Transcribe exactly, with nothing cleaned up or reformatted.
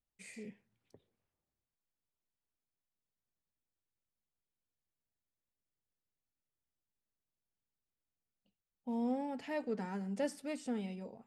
去。哦，太古达人在 Switch 上也有啊。